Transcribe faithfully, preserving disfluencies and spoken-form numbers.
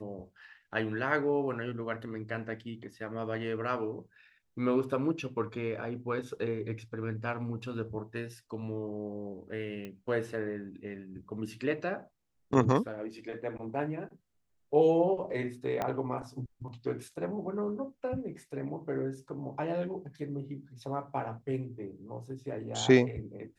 hay un lago, bueno, hay un lugar que me encanta aquí que se llama Valle de Bravo. Y me gusta mucho porque ahí puedes eh, experimentar muchos deportes como eh, puede ser el, el con bicicleta, uh-huh. la bicicleta de montaña, o este, algo más un poquito extremo, bueno, no tan extremo, pero es como, hay algo aquí en México que se llama parapente, no sé si allá sí. en, en,